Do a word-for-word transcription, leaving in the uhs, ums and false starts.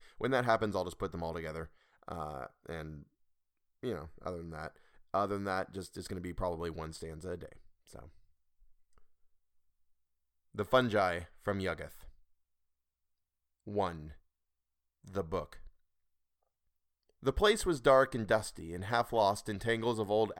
when that happens, I'll just put them all together. Uh, and, you know, other than that, other than that, just it's going to be probably one stanza a day. So, The Fungi from Yuggoth. One. The Book. The place was dark and dusty and half lost in tangles of old